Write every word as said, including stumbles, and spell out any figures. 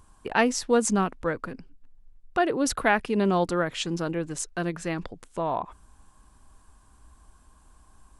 The ice was not broken, but it was cracking in all directions under this unexampled thaw.